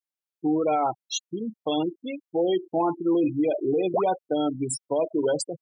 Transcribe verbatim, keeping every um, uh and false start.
Por a Steampunk foi com a trilogia Leviathan, de Scott Westerfeld.